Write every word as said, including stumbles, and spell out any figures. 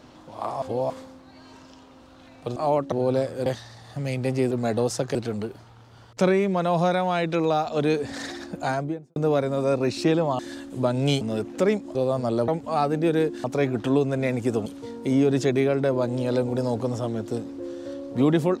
ഓട്ട പോലെ മെയിൻറ്റെയിൻ ചെയ്ത് മെഡോസൊക്കെ ഇട്ടിട്ടുണ്ട്. ഇത്രയും മനോഹരമായിട്ടുള്ള ഒരു ആംബിയൻസ് എന്ന് പറയുന്നത് റഷ്യയിലുമാണ് ഭംഗി. ഇത്രയും നല്ല അതിൻ്റെ ഒരു അത്രേ കിട്ടുള്ളൂ എന്ന് തന്നെ എനിക്ക് തോന്നി. ഈ ഒരു ചെടികളുടെ ഭംഗി എല്ലാം കൂടി നോക്കുന്ന സമയത്ത് ബ്യൂട്ടിഫുൾ.